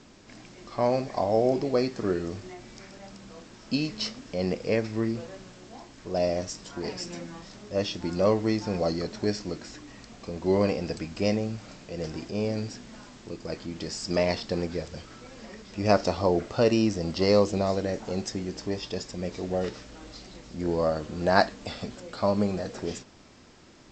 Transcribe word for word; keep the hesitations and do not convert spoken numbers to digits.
Comb all the way through each and every last twist. There should be no reason why your twist looks congruent in the beginning and in the ends. Look like you just smashed them together. If you have to hold putties and gels and all of that into your twist just to make it work, you are not combing that twist.